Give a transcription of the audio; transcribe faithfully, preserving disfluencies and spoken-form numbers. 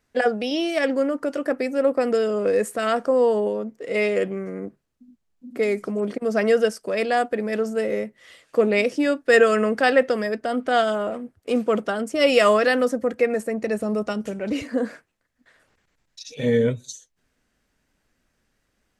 Las vi alguno que otro capítulo cuando estaba como en que como últimos años de escuela, primeros de colegio, pero nunca le tomé tanta importancia y ahora no sé por qué me está interesando tanto en realidad. Eh,